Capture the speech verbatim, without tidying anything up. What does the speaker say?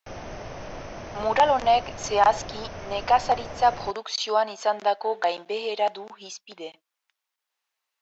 Mural honek zehazki nekazaritza produkzioan izandako gainbehera du hizpide.